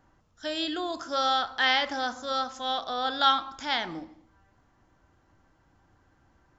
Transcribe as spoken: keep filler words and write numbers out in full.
黑卢克埃特和佛尔朗泰姆。